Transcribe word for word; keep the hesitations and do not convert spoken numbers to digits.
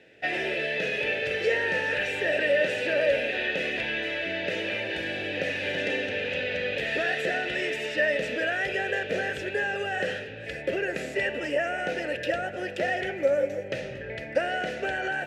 Complicated moment of my life.